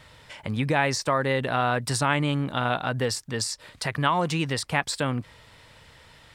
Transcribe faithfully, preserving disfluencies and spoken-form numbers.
And you guys started uh, designing uh, this this technology, this capstone